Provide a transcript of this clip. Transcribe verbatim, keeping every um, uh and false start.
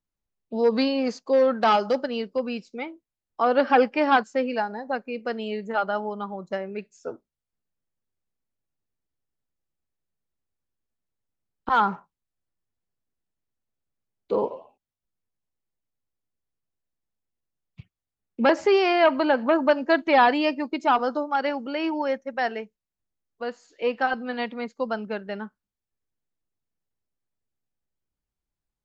वो भी इसको डाल दो पनीर को बीच में, और हल्के हाथ से हिलाना है ताकि पनीर ज्यादा वो ना हो जाए मिक्स। हाँ। तो बस ये अब लगभग बनकर तैयारी है, क्योंकि चावल तो हमारे उबले ही हुए थे पहले। बस एक आध मिनट में इसको बंद कर देना।